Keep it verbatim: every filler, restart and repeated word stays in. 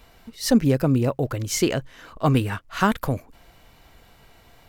som virker mere organiseret og mere hardcore.